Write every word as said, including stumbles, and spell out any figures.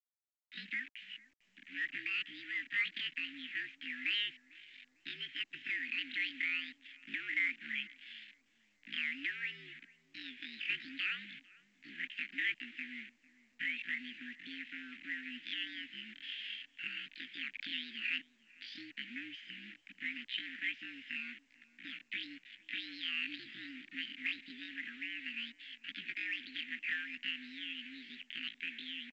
Welcome back, Nemo Podcast. I'm your host, Bill Lair. In this episode, I'm joined by Nolan Osborne. Now, Nolan is a hunting guide. He works up north in some of British Columbia's most beautiful wilderness areas and uh, gets the opportunity to hunt sheep and moose and run a trail of horses. Uh, yeah, pretty, pretty uh, amazing life he's able to live, and I, I just thought I like to get him a call this time of year and we just connect for beer.